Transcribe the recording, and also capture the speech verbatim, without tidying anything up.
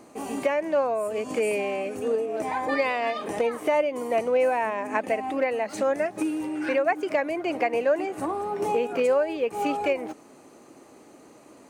Necesitando este, una, pensar en una nueva apertura en la zona, pero básicamente en Canelones este, hoy existen